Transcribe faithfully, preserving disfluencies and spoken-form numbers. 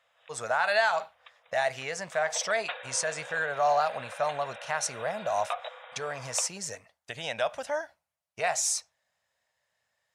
without a doubt that he is in fact straight. He says he figured it all out when he fell in love with Cassie Randolph during his season. Did he end up with her? Yes.